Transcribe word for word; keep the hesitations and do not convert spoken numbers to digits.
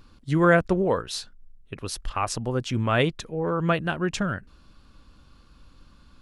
You were at the wars. It was possible that you might or might not return.